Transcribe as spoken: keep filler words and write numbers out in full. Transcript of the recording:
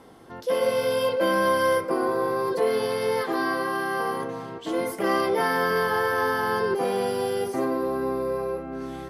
Qu'il me conduira jusqu'à la maison.